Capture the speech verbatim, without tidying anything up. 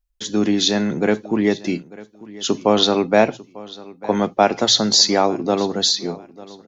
és d'origen grecollatí, s'oposa al verb com a part essencial de l'oració.